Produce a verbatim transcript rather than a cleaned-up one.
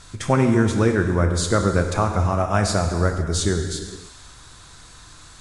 Twenty years later do I discover that Takahata Isao directed the series.